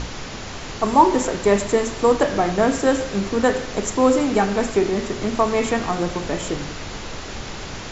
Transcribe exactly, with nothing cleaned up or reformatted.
Among the suggestions floated by nurses included exposing younger students to information on the profession.